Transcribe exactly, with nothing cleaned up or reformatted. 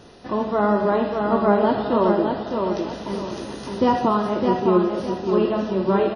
over our right, over our left shoulder, and step on it with your weight on your right.